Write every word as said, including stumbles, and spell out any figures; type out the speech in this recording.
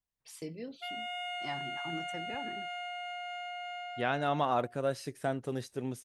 Seviyorsun. Yani anlatabiliyor muyum? Yani ama arkadaşlık sen tanıştırmışsın